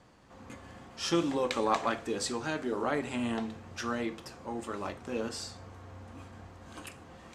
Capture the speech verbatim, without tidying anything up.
should look a lot like this. You'll have your right hand draped over like this,